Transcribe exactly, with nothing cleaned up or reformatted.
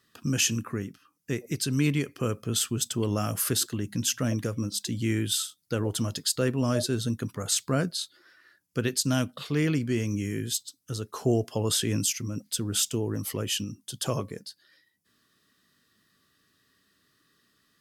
permission creep. Its immediate purpose was to allow fiscally constrained governments to use their automatic stabilizers and compress spreads, but it's now clearly being used as a core policy instrument to restore inflation to target.